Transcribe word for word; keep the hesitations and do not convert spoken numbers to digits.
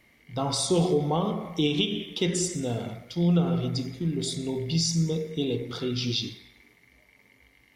Dans ce roman, Eric Kätzner tourne en ridicule le snobisme et les préjugés.